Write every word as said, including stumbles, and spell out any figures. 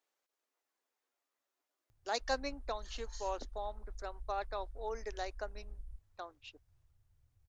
Lycoming Township was formed from part of old Lycoming Township.